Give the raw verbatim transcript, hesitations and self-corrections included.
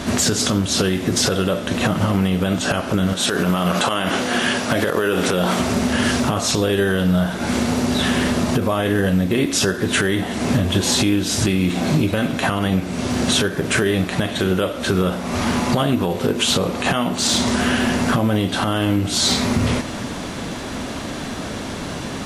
system so you could set it up to count how many events happen in a certain amount of time. I got rid of the oscillator and the divider and the gate circuitry and just used the event counting circuitry and connected it up to the line voltage, so it counts how many times